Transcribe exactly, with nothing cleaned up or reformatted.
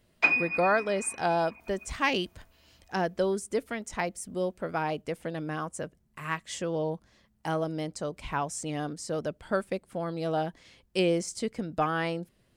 regardless of the type, uh, those different types will provide different amounts of actual elemental calcium. So the perfect formula is to combine